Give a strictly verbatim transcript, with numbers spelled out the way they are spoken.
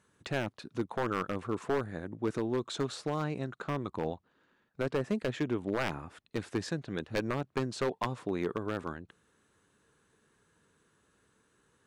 tapped the corner of her forehead with a look so sly and comical that I think I should have laughed if the sentiment had not been so awfully irreverent.